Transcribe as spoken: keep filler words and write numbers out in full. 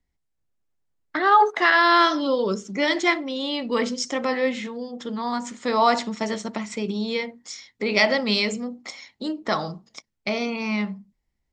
Ah, o Carlos, grande amigo, a gente trabalhou junto. Nossa, foi ótimo fazer essa parceria. Obrigada mesmo. Então, é,